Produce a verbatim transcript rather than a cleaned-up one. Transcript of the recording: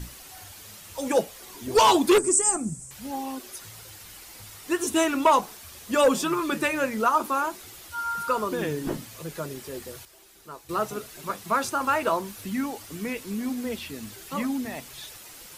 Oh joh. Wow, druk eens M. Wat? Dit is de hele map. Yo, zullen we meteen naar die lava? Of kan dat nee. niet? Oh, dat kan niet, zeker. Nou, laten we... Waar, waar staan wij dan? View, mi new mission. View oh. next.